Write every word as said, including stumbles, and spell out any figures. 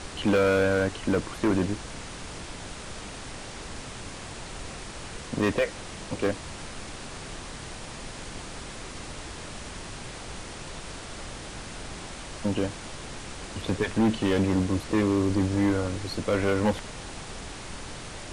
qui l'a qui l'a poussé au début. Il était. Ok. Ok. C'est peut-être lui qui a dû le booster au début, euh, je sais pas, je, je m'en souviens.